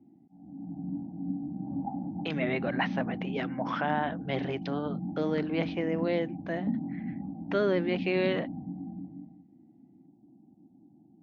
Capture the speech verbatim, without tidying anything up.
Y me ve con las zapatillas mojadas, me retó todo el viaje de vuelta, todo el viaje de